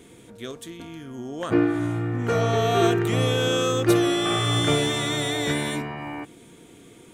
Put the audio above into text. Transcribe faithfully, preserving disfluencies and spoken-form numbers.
Guilty, one. Not guilty.